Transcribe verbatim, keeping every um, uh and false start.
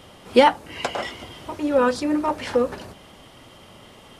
Yep. What were you arguing about before?